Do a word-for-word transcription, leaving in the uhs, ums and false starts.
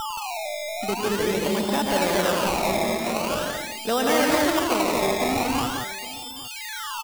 de, de, de cómo está, pero lo bueno de eso es que